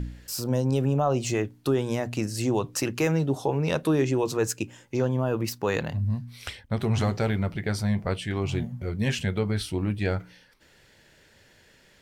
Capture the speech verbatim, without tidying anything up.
sme nevnímali, že tu je nejaký život cirkevný, duchovný a tu je život svetský, že oni majú byť spojené. Uh-huh. Na tom žaltári napríklad sa mi páčilo, že v dnešnej dobe sú ľudia